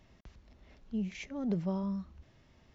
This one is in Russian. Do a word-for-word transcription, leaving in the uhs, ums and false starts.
еще два